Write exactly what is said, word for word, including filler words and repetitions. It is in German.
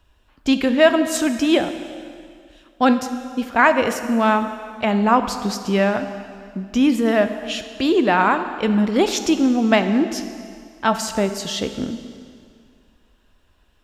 Die gehören zu dir. Und die Frage ist nur, erlaubst du es dir, diese Spieler im richtigen Moment aufs Feld zu schicken?